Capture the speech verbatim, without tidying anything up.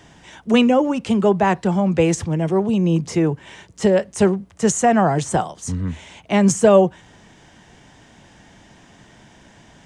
We know we can go back to home base whenever we need to, to, to, to center ourselves. Mm-hmm. And so